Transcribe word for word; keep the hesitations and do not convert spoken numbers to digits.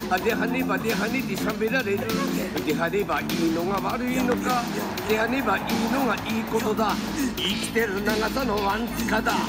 Adehaniba, Dehanidi, Sambira, Dehaniba, Inonga, Varinoka, Dehaniba, Inonga, Ikoda, Easter Nangatano, Antikada.